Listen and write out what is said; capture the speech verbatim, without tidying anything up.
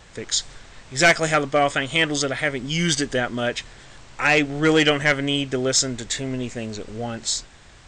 fix exactly how the Baofeng handles it. I haven't used it that much. I really don't have a need to listen to too many things at once.